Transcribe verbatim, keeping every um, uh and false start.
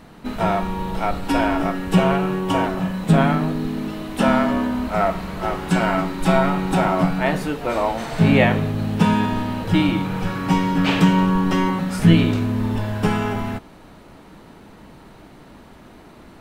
up, up, down, up, down, down, down, down, up, up, down, down, down. Answer along E M, D, C.